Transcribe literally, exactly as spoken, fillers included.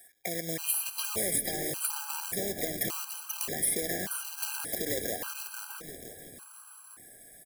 El municipio está dentro de la Sierra Culebra.